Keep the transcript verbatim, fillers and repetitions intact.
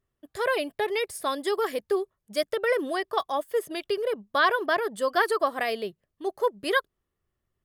ଥର ଇଣ୍ଟର୍‌ନେଟ୍ ସଂଯୋଗ ହେତୁ ଯେତେବେଳେ ମୁଁ ଏକ ଅଫିସ୍ ମିଟିଂରେ ବାରମ୍ବାର ଯୋଗାଯୋଗ ହରାଇଲି, ମୁଁ ଖୁବ୍ ବିରକ୍ତ